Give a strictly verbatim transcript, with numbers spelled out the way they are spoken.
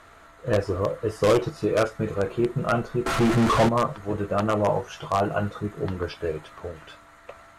Es sollte zuerst mit Raketenantrieb fliegen, wurde dann aber auf Strahlantrieb umgestellt.